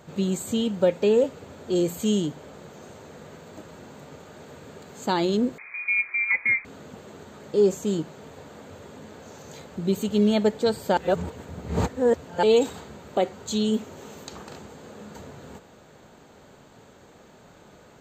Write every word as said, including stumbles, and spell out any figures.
B C बटे ए सी sign ए सी। B C कितनी है बच्चों? सारे पच्ची